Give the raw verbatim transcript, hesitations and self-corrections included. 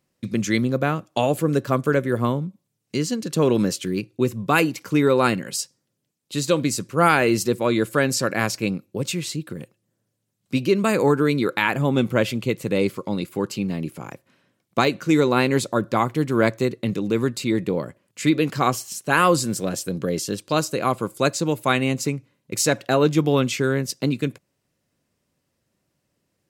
you've been dreaming about, all from the comfort of your home, isn't a total mystery with Byte clear aligners. Just don't be surprised if all your friends start asking, what's your secret? Begin by ordering your at-home impression kit today for only fourteen ninety-five dollars. Byte clear aligners are doctor-directed and delivered to your door. Treatment costs thousands less than braces, plus they offer flexible financing, accept eligible insurance, and you can